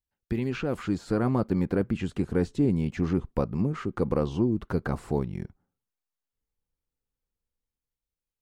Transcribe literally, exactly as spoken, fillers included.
перемешавшись с ароматами тропических растений и чужих подмышек, образуют какофонию.